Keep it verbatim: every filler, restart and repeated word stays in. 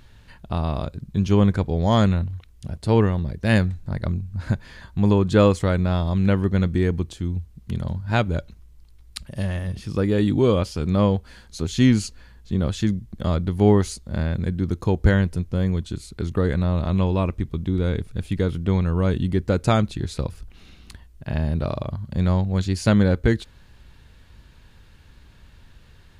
uh, enjoying a cup of wine. And I told her, I'm like, damn, like I'm, I'm a little jealous right now. I'm never gonna be able to, you know, have that. And she's like, yeah, you will. I said, no. So she's, you know, she's uh, divorced, and they do the co-parenting thing, which is, is great. And I, I know a lot of people do that. If, if you guys are doing it right, you get that time to yourself. And, uh, you know, when she sent me that picture,